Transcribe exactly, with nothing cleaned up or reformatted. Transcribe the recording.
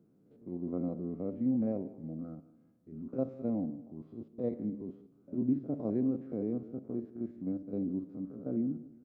O governador Jorginho Melo, como na educação, cursos técnicos, tudo isso está fazendo a diferença para esse crescimento da indústria Santa Catarina.